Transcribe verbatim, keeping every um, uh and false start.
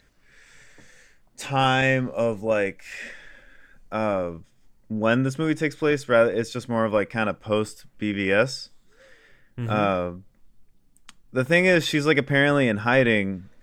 time of like uh when this movie takes place. Rather, it's just more of like kind of post B V S. Mm-hmm. Uh, the thing is, she's like apparently in hiding